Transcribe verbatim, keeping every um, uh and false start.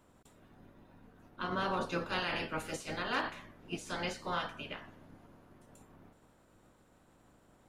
Hamabost jokalari profesionalak gizonezkoak dira.